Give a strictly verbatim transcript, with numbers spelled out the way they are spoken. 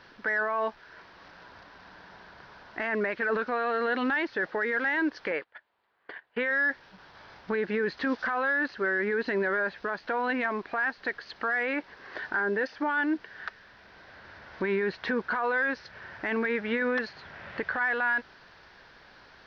barrel and make it look a little nicer for your landscape. Here we've used two colors. We're using the Rust-Oleum plastic spray on this one. We used two colors, and we've used the Krylon